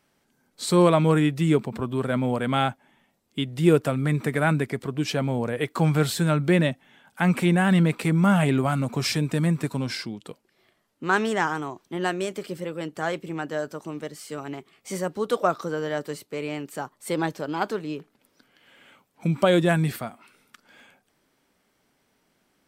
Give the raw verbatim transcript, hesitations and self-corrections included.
Solo l'amore di Dio può produrre amore, ma il Dio è talmente grande che produce amore e conversione al bene anche in anime che mai lo hanno coscientemente conosciuto. Ma a Milano, nell'ambiente che frequentavi prima della tua conversione, si è saputo qualcosa della tua esperienza? Sei mai tornato lì? Un paio di anni fa.